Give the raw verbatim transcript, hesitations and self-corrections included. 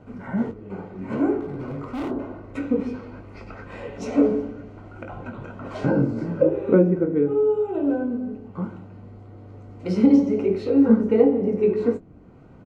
Vas-y, refais-le. Oh là là. J'ai dit quelque chose, peut-être, j'ai dit quelque chose.